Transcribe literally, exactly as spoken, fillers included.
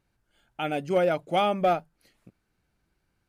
Anajua ya kwamba